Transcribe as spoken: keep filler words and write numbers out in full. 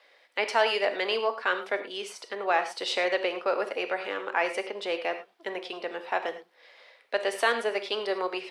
I tell you that many will come from east and west to share the banquet with Abraham, Isaac, and Jacob in the kingdom of heaven. But the sons of the kingdom will be